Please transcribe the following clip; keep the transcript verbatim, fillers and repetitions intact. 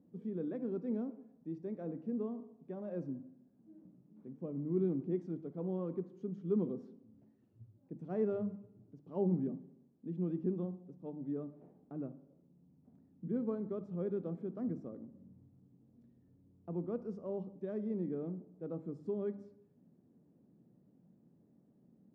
So viele leckere Dinge, die ich denke, alle Kinder gerne essen. Ich denke vor allem Nudeln und Kekse, da gibt es bestimmt Schlimmeres. Getreide, das brauchen wir. Nicht nur die Kinder, das brauchen wir alle. Und wir wollen Gott heute dafür Danke sagen. Aber Gott ist auch derjenige, der dafür sorgt,